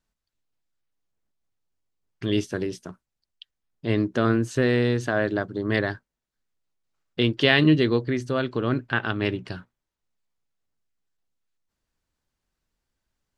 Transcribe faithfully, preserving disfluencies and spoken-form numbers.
Listo, listo. Entonces, a ver, la primera. ¿En qué año llegó Cristóbal Colón a América?